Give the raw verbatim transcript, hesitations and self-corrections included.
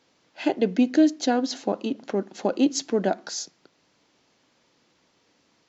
had the biggest jumps for it for its products.